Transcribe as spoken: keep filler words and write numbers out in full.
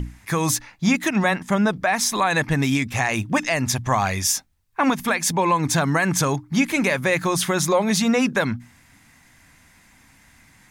you can rent from the best lineup in the U K with Enterprise. And with flexible long-term rental, you can get vehicles for as long as you need them.